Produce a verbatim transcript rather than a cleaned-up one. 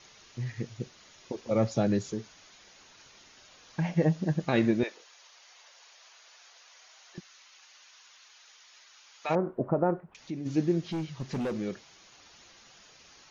Fotoğraf sahnesi. Aynen öyle. Ben o kadar küçükken izledim ki hatırlamıyorum.